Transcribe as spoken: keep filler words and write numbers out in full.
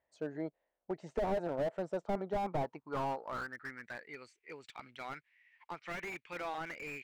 surgery, which he still hasn't referenced as Tommy John, but I think we all are in agreement that it was it was Tommy John. On Friday, he put on a